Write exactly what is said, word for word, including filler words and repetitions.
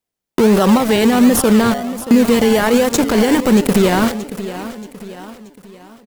உங்க அம்மா வேணாம்னு சொன்னா நீ வேற யாரையாச்சும் கல்யாணம் பண்ணிக்குவியா?